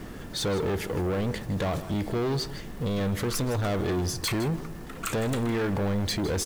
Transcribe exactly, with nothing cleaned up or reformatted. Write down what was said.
So if rank dot equals, and first thing we'll have is two, then we are going to